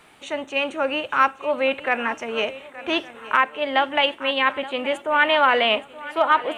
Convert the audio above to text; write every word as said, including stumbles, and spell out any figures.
Change होगी, आपको wait करना चाहिए। ठीक, आपके लव लाइफ में यहाँ पे चेंजेस तो आने वाले हैं, सो आप उस